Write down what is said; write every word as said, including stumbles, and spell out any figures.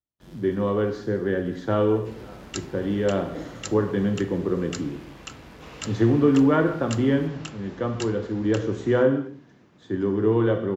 De no haberse realizado, estaría fuertemente comprometido. En segundo lugar, también en el campo de la seguridad social se logró la aprobación